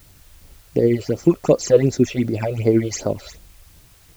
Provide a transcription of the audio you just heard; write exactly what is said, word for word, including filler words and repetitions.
There IS A Food Court Selling Sushi behind Harrie's House